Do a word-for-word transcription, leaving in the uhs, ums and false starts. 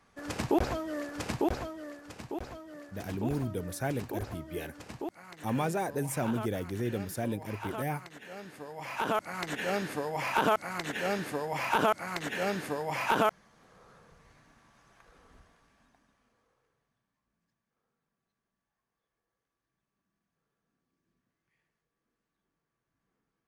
da almuru da misalin karfe biyar. Amma za a ɗan samu giragizai da misalin karfe ɗaya.